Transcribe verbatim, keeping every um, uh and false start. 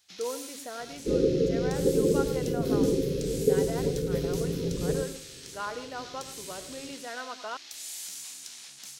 दोन दिसां आदीं गरजेच्या वेळार येवपाक गेल्लों हांव, जाल्यार खाणावळी मुखारच गाडी लावपाक सुवात मेळ्ळी जाणा म्हाका.